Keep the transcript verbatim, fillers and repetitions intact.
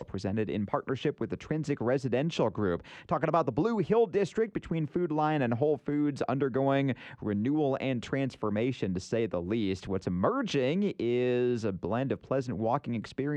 presented in partnership with the Trinsic Residential Group. Talking about the Blue Hill District between Food Lion and Whole Foods undergoing renewal and transformation, to say the least. What's emerging is a blend of pleasant walking experience